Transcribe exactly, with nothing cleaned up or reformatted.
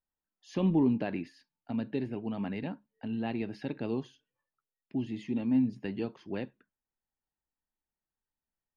Són voluntaris, amateurs d'alguna manera, en l'àrea de cercadors, posicionaments de llocs web...